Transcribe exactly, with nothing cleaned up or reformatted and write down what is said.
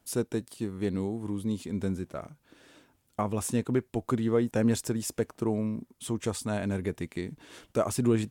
se teď věnují v různých intenzitách a vlastně jakoby pokrývají téměř celý spektrum současné energetiky. To je asi důležité